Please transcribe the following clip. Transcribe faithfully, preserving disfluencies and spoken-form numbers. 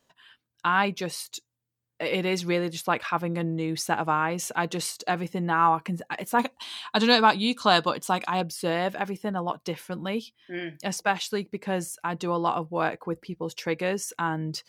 I just, it is really just like having a new set of eyes. I just, everything now I can, it's like, I don't know about you, Claire, but it's like I observe everything a lot differently, mm. especially because I do a lot of work with people's triggers, and